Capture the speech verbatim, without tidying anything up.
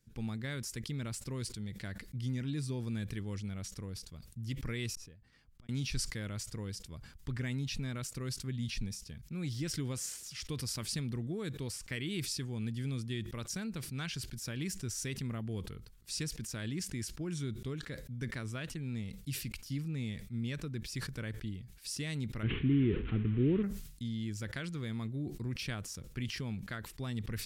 помогают с такими расстройствами, как генерализованное тревожное расстройство, депрессия, паническое расстройство, пограничное расстройство личности. Ну, если у вас что-то совсем другое, то, скорее всего, на девяносто девять процентов наши специалисты с этим работают. Все специалисты используют только доказательные, эффективные методы психотерапии. Все они прошли отбор, и за каждого я могу ручаться. Причем как в плане профессионального,